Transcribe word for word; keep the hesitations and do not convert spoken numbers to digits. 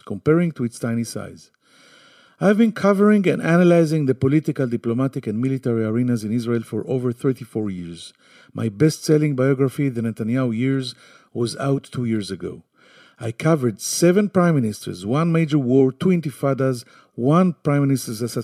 comparing to its tiny size. I have been covering and analyzing the political, diplomatic, and military arenas in Israel for over thirty-four years. My best-selling biography, The Netanyahu Years, was out two years ago. I covered seven prime ministers, one major war, two intifadas, one prime minister's assassination,